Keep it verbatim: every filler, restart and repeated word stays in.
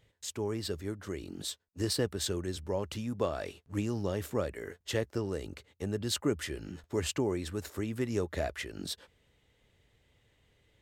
Stories of your dreams. This episode is brought to you by Real Life Writer. Check the link in the description for stories with free video captions.